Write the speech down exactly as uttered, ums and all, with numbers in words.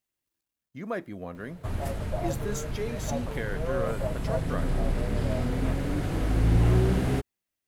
You might be wondering, is this J C character a, a truck driver?